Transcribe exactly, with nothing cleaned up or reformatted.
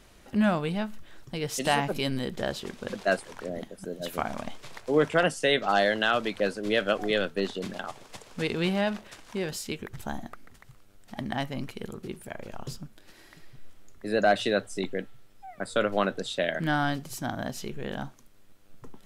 No, we have like a stack a, in the desert, but the desert, right? That's the desert. It's far away. But we're trying to save iron now because we have a we have a vision now. We we have we have a secret plan, and I think it'll be very awesome. Is it actually that secret? I sort of wanted to share. No, it's not that secret at all.